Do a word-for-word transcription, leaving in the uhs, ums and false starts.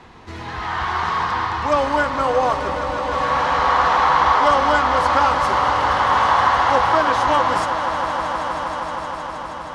We'll win Milwaukee. We'll win Wisconsin. We'll finish what we started.